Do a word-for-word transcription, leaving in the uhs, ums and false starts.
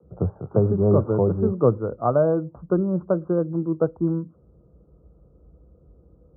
To się, to się zgodzę, to się zgodzę, ale to nie jest tak, że jakbym był takim